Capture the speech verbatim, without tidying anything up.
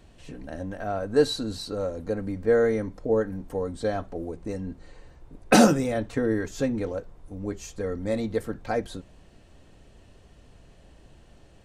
And uh, this is uh, going to be very important, for example, within the anterior cingulate, in which there are many different types of